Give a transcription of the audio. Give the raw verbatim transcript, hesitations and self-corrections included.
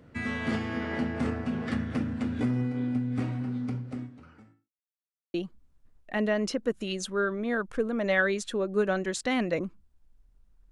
And antipathies were mere preliminaries to a good understanding.